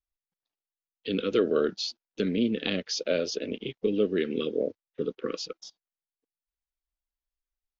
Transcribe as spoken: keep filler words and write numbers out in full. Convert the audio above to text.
In other words, the mean acts as an equilibrium level for the process.